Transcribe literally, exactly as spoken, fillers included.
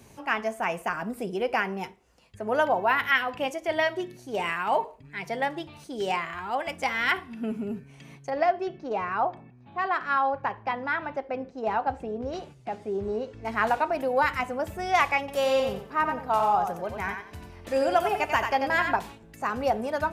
ต้องการจะใส่สามสีด้วยกันเนี่ยสมมุติเราบอกว่าอ่ะโอเคฉันจะเริ่มที่เขียวอ่ะจะเริ่มที่เขียวนะจ๊ะ จะเริ่มที่เขียวถ้าเราเอาตัดกันมากมันจะเป็นเขียวกับสีนี้กับสีนี้นะคะเราก็ไปดูว่าอ่ะสมมติเสื้อกางเกงผ้าพันคอสมมตินะหรือเราไม่อยากจะตัดกันมากแบบสามเหลี่ยมนี้เราต้อง